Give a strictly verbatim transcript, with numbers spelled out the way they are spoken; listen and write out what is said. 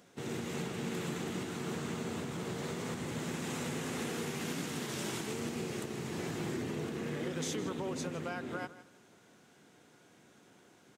You hear the super boats in the background.